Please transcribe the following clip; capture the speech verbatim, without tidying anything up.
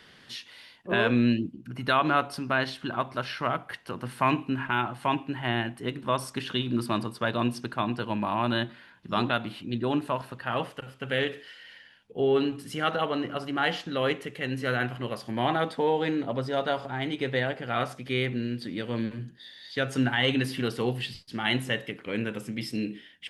Mhm. Ähm, die Dame hat zum Beispiel Atlas Shrugged oder Fountainha Fountainhead irgendwas geschrieben. Das waren so zwei ganz bekannte Romane. Die waren, Mhm. glaube ich, millionenfach verkauft auf der Welt. Und sie hat aber, also die meisten Leute kennen sie halt einfach nur als Romanautorin, aber sie hat auch einige Werke rausgegeben zu ihrem, sie hat so ein eigenes philosophisches Mindset gegründet, das ein bisschen